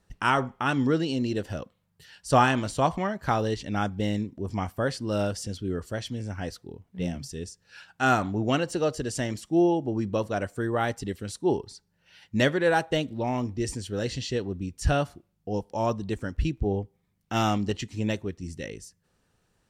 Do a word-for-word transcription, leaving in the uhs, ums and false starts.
I, I'm really in need of help. So I am a sophomore in college, and I've been with my first love since we were freshmen in high school. Damn, mm-hmm. sis. Um, we wanted to go to the same school, but we both got a free ride to different schools. Never did I think long distance relationship would be tough with all the different people um, that you can connect with these days.